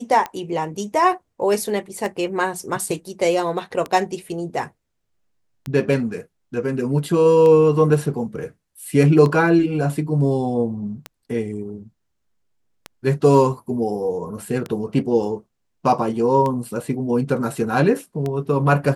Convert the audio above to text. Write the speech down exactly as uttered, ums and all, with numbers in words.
y blandita o es una pizza que es más, más sequita, digamos, más crocante y finita? Depende, depende mucho dónde se compre. Si es local, así como eh, de estos como, no sé, como tipo Papa John's, así como internacionales, como estas marcas